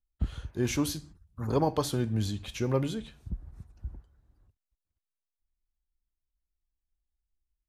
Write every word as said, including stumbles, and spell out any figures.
Et je suis aussi vraiment passionné de musique. Tu aimes la musique?